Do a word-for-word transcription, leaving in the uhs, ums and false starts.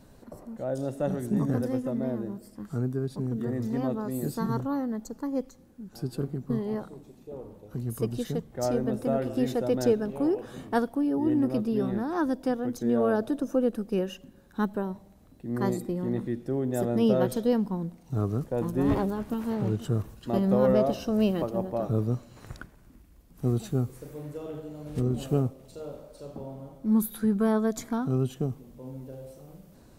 Kaj me stash me gëzime dhe Bestametin. Ani dhe veç një jeni zgjima të mirë. Sa harrojën atë çata hiç. Se çka ke po? Jo. Se kishe çipen ti nuk kishe ti çipen ku? Edhe ku je ul nuk e di unë, edhe ti rrën çni orë aty të folje tu kesh. Ha pra. Ka di unë. Keni fituar një avantash. Ne vetë do jam kon. Edhe. Ka di. Edhe pra. Edhe çka. Ne më vetë shumë mirë aty. Edhe. Edhe çka? Edhe çka? Ç'a ç'a bën? Mos tu i bëj edhe çka? Edhe çka?